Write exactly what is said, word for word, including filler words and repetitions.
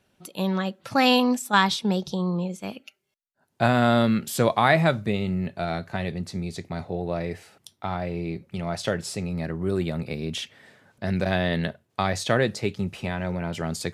in like playing slash making music? Um, so I have been uh, kind of into music my whole life. I, you know, I started singing at a really young age, and then I started taking piano when I was around six